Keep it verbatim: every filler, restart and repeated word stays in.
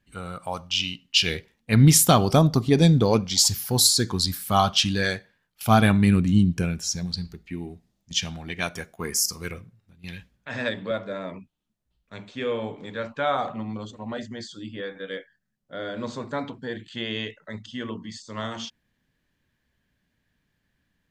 eh, oggi c'è. E mi stavo tanto chiedendo oggi se fosse così facile fare a meno di internet, siamo sempre più, diciamo, legati a questo, vero Daniele? Eh, guarda, anch'io in realtà non me lo sono mai smesso di chiedere, eh, non soltanto perché anch'io l'ho visto nascere